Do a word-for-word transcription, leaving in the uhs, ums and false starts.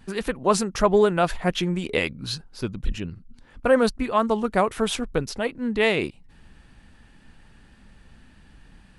"As if it wasn't trouble enough hatching the eggs," said the pigeon. "But I must be on the lookout for serpents night and day."